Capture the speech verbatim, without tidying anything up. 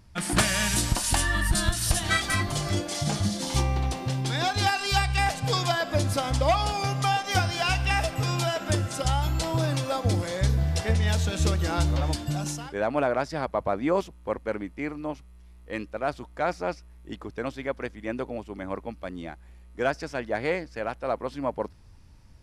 Media día que estuve pensando, media día que estuve pensando en la mujer que me hace soñar. Le damos las gracias a Papá Dios por permitirnos entrar a sus casas y que usted nos siga prefiriendo como su mejor compañía. Gracias al Yagé, será hasta la próxima oportunidad.